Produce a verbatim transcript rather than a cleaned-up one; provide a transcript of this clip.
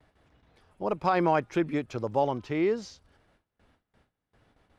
I want to pay my tribute to the volunteers